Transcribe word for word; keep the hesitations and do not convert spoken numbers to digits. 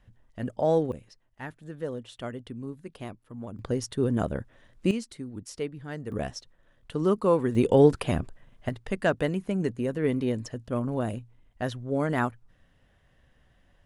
And always, after the village started to move the camp from one place to another, these two would stay behind the rest, to look over the old camp and pick up anything that the other Indians had thrown away as worn out